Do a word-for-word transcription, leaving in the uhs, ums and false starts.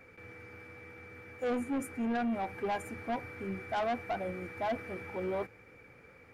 Es de estilo neoclásico, pintado para imitar el color del cielo.